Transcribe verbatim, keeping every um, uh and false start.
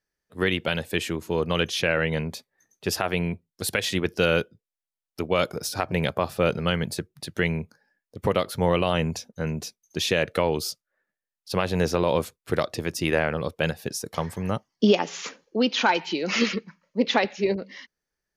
really beneficial for knowledge sharing and just having, especially with the the work that's happening at Buffer at the moment, to to bring the products more aligned and the shared goals. So imagine there's a lot of productivity there and a lot of benefits that come from that. Yes, we try to. we try to